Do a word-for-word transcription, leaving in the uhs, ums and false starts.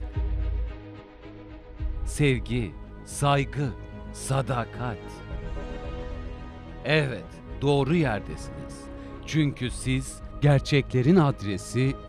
Sevgi, saygı, sadakat. Evet, doğru yerdesiniz. Çünkü siz gerçeklerin adresi